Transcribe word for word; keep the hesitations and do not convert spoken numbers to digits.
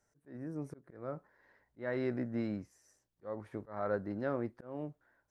fez isso, não sei o que lá. E aí ele diz, o Agostinho Carrara diz, não, então